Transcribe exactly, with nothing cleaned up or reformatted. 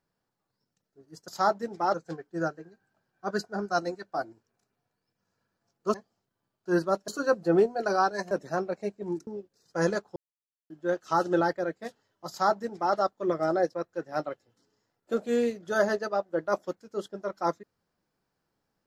तो इस सात दिन बाद उसमें मिट्टी डालेंगे। अब इसमें हम डालेंगे पानी। दोस्तों तो इस बात को जब जमीन में लगा रहे हैं ध्यान रखें कि पहले जो है खाद मिला के रखें और सात दिन बाद आपको लगाना, इस बात का ध्यान रखें, क्योंकि जो है जब आप गड्ढा खोदते तो उसके अंदर काफी